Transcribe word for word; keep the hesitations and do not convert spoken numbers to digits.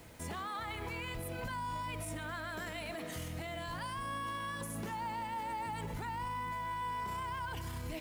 Time, it's my time, and I'll stand proud.